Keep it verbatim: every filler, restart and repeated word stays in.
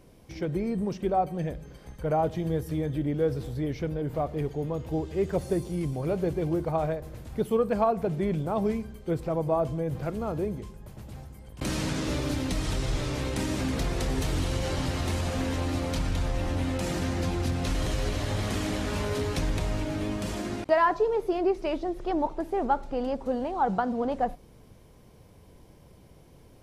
शदीद मुश्किलात में है। कराची में सीएनजी डीलर्स एसोसिएशन ने वफाकी हुकूमत को एक हफ्ते की मोहलत देते हुए कहा है कि सूरत हाल तब्दील ना हुई तो इस्लामाबाद में धरना देंगे। कराची में सीएनजी स्टेशंस के मुख्तसर वक्त के लिए खुलने और बंद होने का